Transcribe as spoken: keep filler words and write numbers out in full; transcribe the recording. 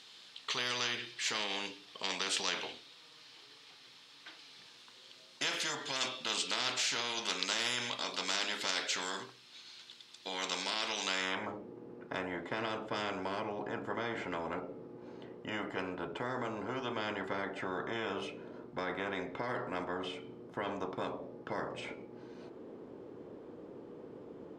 clearly shown on this label. If your pump does not show the name of the manufacturer or the model name, and you cannot find model information on it, you can determine who the manufacturer is by getting part numbers from the pump parts.